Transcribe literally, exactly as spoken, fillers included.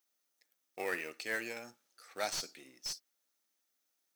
Oriocarya crassipes.